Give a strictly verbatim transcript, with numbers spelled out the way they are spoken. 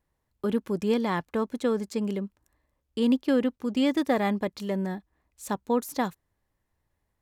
ഒരു പുതിയ ലാപ്ടോപ്പ് ചോദിച്ചെങ്കിലും എനിക്ക് ഒരു പുതിയത് തരാൻ പറ്റില്ലെന്ന് സപ്പോർട്ട് സ്റ്റാഫ്